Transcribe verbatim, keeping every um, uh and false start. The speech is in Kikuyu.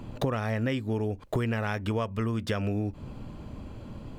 Kũraya na igũrũ kwĩna rangi wa blue jamu.